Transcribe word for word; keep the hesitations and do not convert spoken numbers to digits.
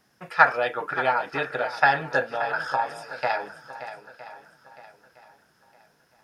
carreg o greadur gyda phen dynol a chorff llew.